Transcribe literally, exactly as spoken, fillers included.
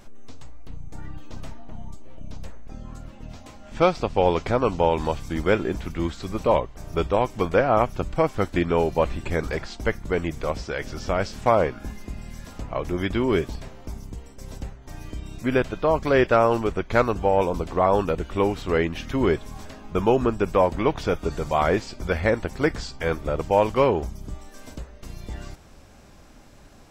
First of all, a cannonball must be well introduced to the dog. The dog will thereafter perfectly know what he can expect when he does the exercise fine. How do we do it? We let the dog lay down with the cannonball on the ground at a close range to it. The moment the dog looks at the device, the handle clicks and let the ball go.